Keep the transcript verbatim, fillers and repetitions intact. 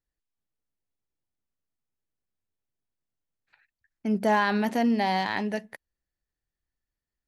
انت عامة عندك